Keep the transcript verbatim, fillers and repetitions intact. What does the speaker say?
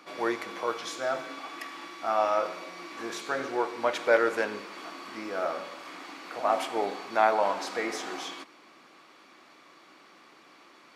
where you can purchase them. Uh, the springs work much better than the uh, collapsible nylon spacers.